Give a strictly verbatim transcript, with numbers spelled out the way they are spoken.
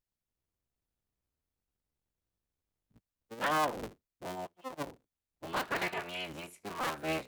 Uau! O, o, uma colega minha disse que uma vez